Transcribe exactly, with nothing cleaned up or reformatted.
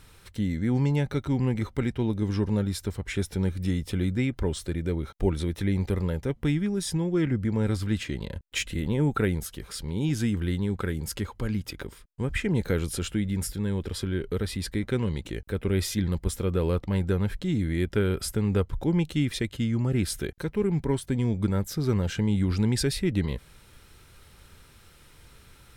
В Киеве у меня, как и у многих политологов, журналистов, общественных деятелей, да и просто рядовых пользователей интернета, появилось новое любимое развлечение – чтение украинских СМИ и заявлений украинских политиков. Вообще, мне кажется, что единственная отрасль российской экономики, которая сильно пострадала от Майдана в Киеве, это стендап-комики и всякие юмористы, которым просто не угнаться за нашими южными соседями.